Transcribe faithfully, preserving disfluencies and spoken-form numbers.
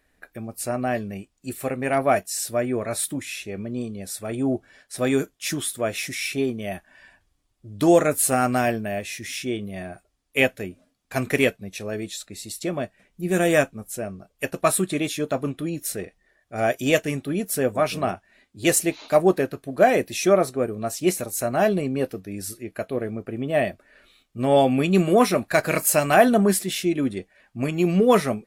эмоциональной и формировать свое растущее мнение, свою, свое чувство, ощущение, дорациональное ощущение этой конкретной человеческой системы невероятно ценно. Это, по сути, речь идет об интуиции. И эта интуиция важна. Если кого-то это пугает, еще раз говорю, у нас есть рациональные методы, которые мы применяем. Но мы не можем, как рационально мыслящие люди, мы не можем